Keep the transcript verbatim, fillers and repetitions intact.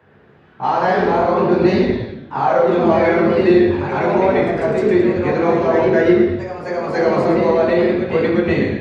ఆదాయం బాగా ఉంటుంది, ఆరోగ్యం బాగా ఉంటుంది, అనుకోని ఖర్చులు ఎదురవుతూ ఉంటాయి. మసగ మసగ మసలుకోవాలి. కొన్ని కొన్ని